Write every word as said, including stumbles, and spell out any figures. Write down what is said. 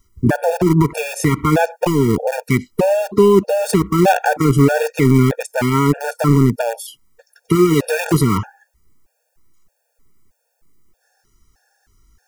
da la forma que se apaga todo, que todo, todo, todo se apaga a los celulares que no están, no están conectados. Todo lo electrónico se va.